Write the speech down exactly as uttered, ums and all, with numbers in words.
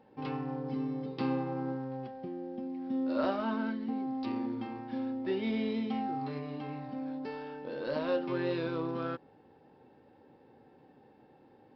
I do believe that we were